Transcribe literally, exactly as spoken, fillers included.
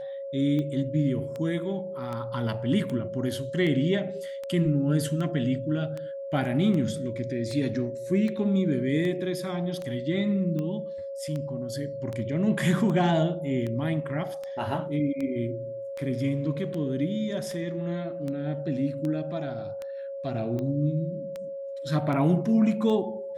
eh, el videojuego a, a la película. Por eso creería que no es una película para niños. Lo que te decía, yo fui con mi bebé de tres años creyendo, sin conocer, porque yo nunca he jugado eh, Minecraft, eh, creyendo que podría ser una, una película para, para, un, o sea, para un público